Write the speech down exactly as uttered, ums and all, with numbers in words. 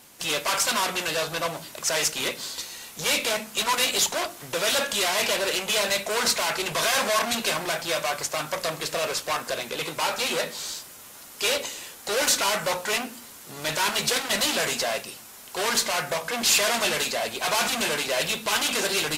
की है, पाकिस्तान आर्मी ने में एक्सरसाइज की है, ये इन्होंने इसको डेवलप किया है कि अगर इंडिया ने कोल्ड स्टार्ट यानी बगैर वार्निंग के हमला किया पाकिस्तान पर तो हम किस तरह रिस्पॉन्ड करेंगे। लेकिन बात यही है कि कोल्ड स्टार्ट डॉक्ट्रिन मैदान जंग में नहीं लड़ी जाएगी, कोल्ड स्टार्ट डॉक्ट्रिन शहरों में लड़ी जाएगी, आबादी में लड़ी जाएगी, पानी के जरिए लड़ी